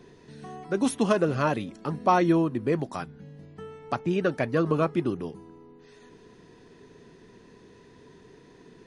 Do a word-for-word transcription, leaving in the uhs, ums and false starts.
Nagustuhan ng hari ang payo ni Memucan, pati ng kanyang mga pinuno.